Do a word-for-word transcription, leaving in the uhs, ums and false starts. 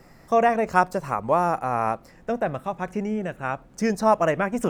ข้อแรกเลยครับจะถามว่าตั้งแต่มาเข้าพักที่นี่นะครับชื่นชอบอะไรมากที่สุด